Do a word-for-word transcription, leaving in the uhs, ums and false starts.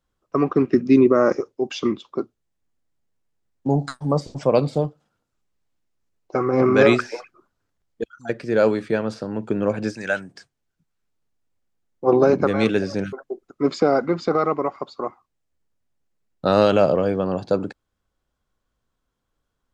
ممكن تديني بقى اوبشنز وكده. ممكن مثلا فرنسا، تمام. باريس، فيها حاجات كتير قوي فيها. مثلا ممكن نروح ديزني لاند، والله تمام. جميلة ديزني لاند. نفسي نفسي اجرب اروحها بصراحة. اه لا رهيبة، انا رحت قبل كده.